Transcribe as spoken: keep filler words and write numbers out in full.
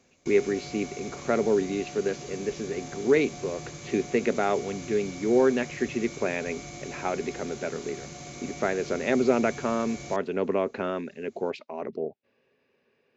We have received incredible reviews for this, and this is a great book to think about when doing your next strategic planning and how to become a better leader. You can find this on Amazon dot com, Barnes and Noble dot com, and of course Audible.